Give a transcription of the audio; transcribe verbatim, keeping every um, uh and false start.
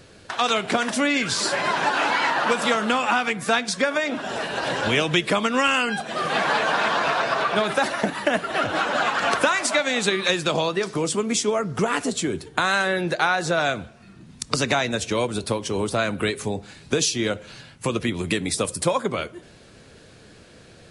Other countries, with your not having Thanksgiving, we'll be coming round. No, th Thanksgiving is, a, is the holiday, of course, when we show our gratitude. And as a, as a guy in this job, as a talk show host, I am grateful this year for the people who gave me stuff to talk about.